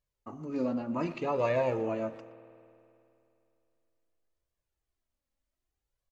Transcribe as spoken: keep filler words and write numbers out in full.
Movie गाना है भाई, क्या गाया है वो आयात।